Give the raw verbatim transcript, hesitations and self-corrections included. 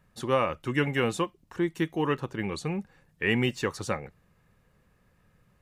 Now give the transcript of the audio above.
선수가 두 경기 연속 프리킥 골을 터뜨린 것은 에이엠에이치 역사상